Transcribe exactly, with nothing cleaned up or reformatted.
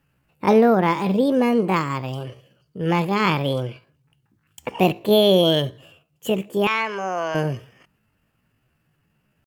Allora, rimandare, magari, perché cerchiamo